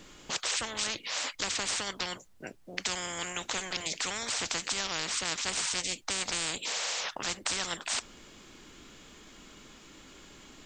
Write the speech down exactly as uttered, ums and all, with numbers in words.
changer la façon dont, dont nous communiquons, c'est-à-dire euh, ça a facilité les, on va dire, un petit